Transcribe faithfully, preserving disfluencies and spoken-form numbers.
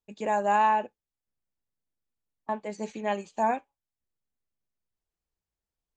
me quiera dar antes de finalizar.